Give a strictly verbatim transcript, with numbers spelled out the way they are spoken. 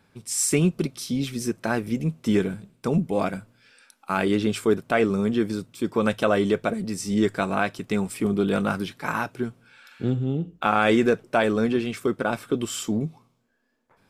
A gente sempre quis visitar a vida inteira. Então bora. Aí a gente foi da Tailândia, visit- ficou naquela ilha paradisíaca lá que tem um filme do Leonardo DiCaprio. Uhum. Aí da Tailândia a gente foi pra África do Sul.